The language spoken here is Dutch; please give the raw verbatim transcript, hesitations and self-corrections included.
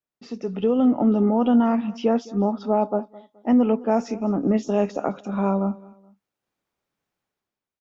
Is het de bedoeling om de moordenaar, het juiste moordwapen en de locatie van het misdrijf te achterhalen?